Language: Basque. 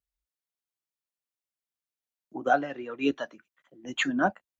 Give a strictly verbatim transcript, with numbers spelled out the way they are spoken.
Udalerri horietatik jendetsuenak